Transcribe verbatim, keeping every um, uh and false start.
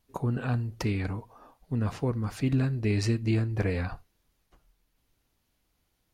con Antero, una forma finlandese di Andrea.